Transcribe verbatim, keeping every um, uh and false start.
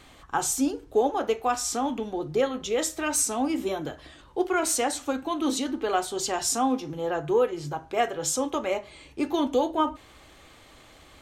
assim como a adequação do modelo de extração e venda. O processo foi conduzido pela Associação de Mineradores da Pedra São Tomé e contou com a